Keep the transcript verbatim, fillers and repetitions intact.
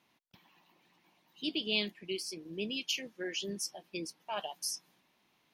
He began producing miniature versions of his products.